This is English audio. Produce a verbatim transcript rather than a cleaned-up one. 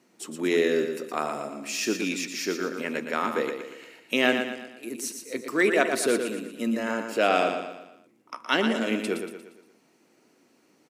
with um, Shugi's Sugar and Agave. And it's a great episode in, in that uh, I'm into